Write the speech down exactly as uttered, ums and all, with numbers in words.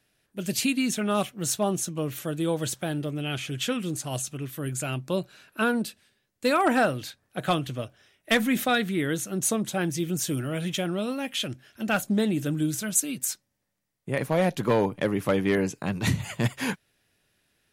But the T Ds are not responsible for the overspend on the National Children's Hospital, for example, and they are held accountable every five years and sometimes even sooner at a general election, and that's many of them lose their seats. Yeah, if I had to go every five years and